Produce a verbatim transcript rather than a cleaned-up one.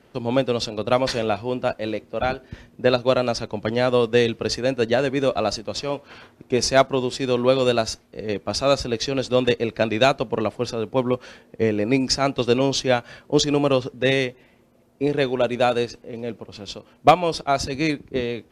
En estos momentos nos encontramos en la Junta Electoral de Las Guaranas, acompañado del presidente, ya debido a la situación que se ha producido luego de las eh, pasadas elecciones, donde el candidato por la Fuerza del Pueblo, eh, Lenín Santos, denuncia un sinnúmero de irregularidades en el proceso. Vamos a seguir eh,